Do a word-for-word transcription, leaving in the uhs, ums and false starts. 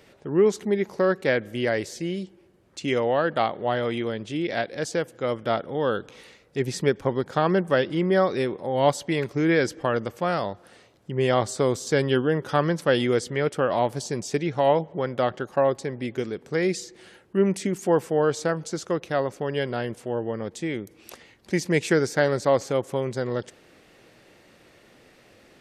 The Rules Committee clerk at vic tor dot young at s f gov dot org. If you submit public comment via email, it will also be included as part of the file. You may also send your written comments via U S mail to our office in City Hall, one Doctor Carlton B. Goodlett Place, room two forty-four, San Francisco, California, nine four one oh two. Please make sure to silence all cell phones and electronic